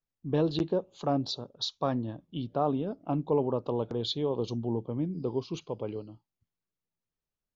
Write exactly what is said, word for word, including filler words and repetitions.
Bèlgica, França, Espanya i Itàlia han col·laborat en la creació o desenvolupament de gossos papallona.